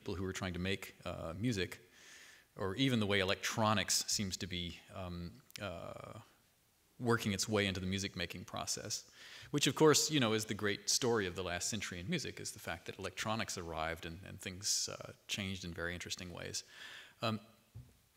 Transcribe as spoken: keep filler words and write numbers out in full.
people who are trying to make uh, music, or even the way electronics seems to be um, uh, working its way into the music-making process, which of course, you know, is the great story of the last century in music, is the fact that electronics arrived and, and things uh, changed in very interesting ways. Um,